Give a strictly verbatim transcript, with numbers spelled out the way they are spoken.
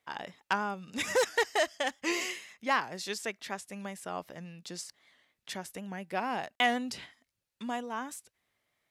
Uh, um, yeah, it's just like trusting myself and just trusting my gut. And my last